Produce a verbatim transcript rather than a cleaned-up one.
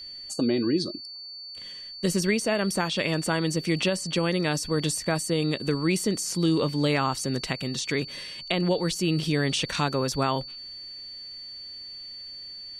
That's the main reason. This is Reset. I'm Sasha Ann Simons. If you're just joining us, we're discussing the recent slew of layoffs in the tech industry and what we're seeing here in Chicago as well.